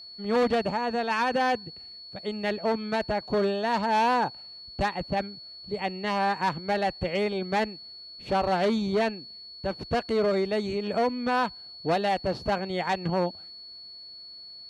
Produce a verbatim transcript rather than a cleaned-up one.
يوجد هذا العدد فإن الأمة كلها تأثم لأنها أهملت علما شرعيا تفتقر إليه الأمة ولا تستغني عنه